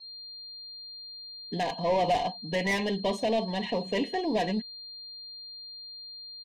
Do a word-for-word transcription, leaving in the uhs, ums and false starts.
لا، هو بقى بنعمل بصلة بملح وفلفل وبعدين